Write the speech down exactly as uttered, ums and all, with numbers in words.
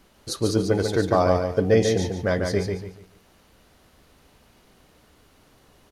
This was administered by The Nation magazine.